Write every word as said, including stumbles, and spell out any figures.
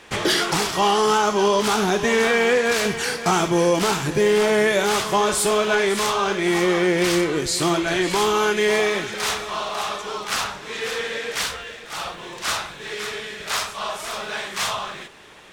أخا أبو مهدي أبو مهدي أخا سليماني سليماني